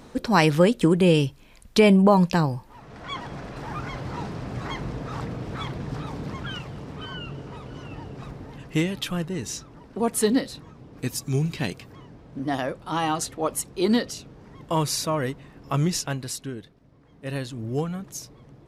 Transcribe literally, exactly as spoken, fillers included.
Đối thoại với chủ đề Trên boong tàu. Here, try this. What's in it? It's mooncake. No, I asked what's in it. Oh, sorry. I misunderstood. It has walnuts,